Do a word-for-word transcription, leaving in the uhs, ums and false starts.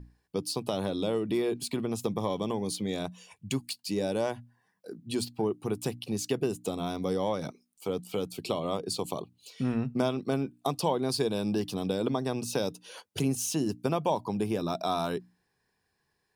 sånt där heller. Och det skulle vi nästan behöva någon som är duktigare just på, på de tekniska bitarna än vad jag är. För att, för att förklara i så fall. Mm. Men, men antagligen så är det en liknande. Eller man kan säga att principerna bakom det hela är